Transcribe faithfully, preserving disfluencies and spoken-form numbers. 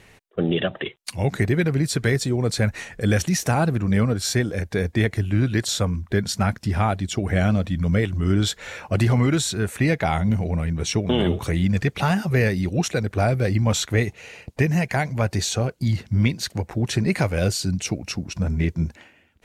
på netop det. Okay, det vender vi lige tilbage til, Jonathan. Lad os lige starte, vil du nævner det selv, at det her kan lyde lidt som den snak, de har, de to herrer, når de normalt mødes. Og de har mødtes flere gange under invasionen mm. af Ukraine. Det plejer at være i Rusland, det plejer at være i Moskva. Den her gang var det så i Minsk, hvor Putin ikke har været siden to tusind nitten.